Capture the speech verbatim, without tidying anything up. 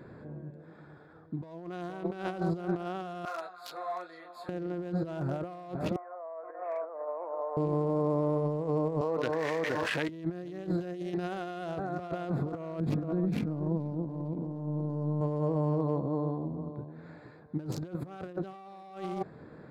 بانم از زمان سالی تل زهرا پیاد خیمه زینب برافراشته شد مثل فردای